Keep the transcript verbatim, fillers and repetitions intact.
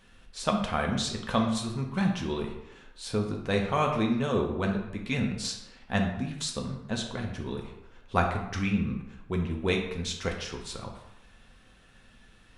Sometimes it comes to them gradually, so that they hardly know when it begins, and leaves them as gradually, like a dream when you wake and stretch yourself.